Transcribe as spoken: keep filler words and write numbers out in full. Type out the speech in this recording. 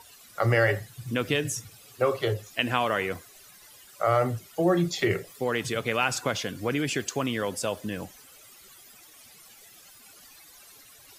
I'm married. No kids? No kids. And how old are you? I'm forty-two. forty-two. Okay, last question. What do you wish your twenty-year-old self knew?